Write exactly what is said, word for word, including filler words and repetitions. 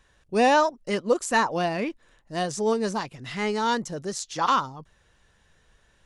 Well, it looks that way, as long as I can hang on to this job.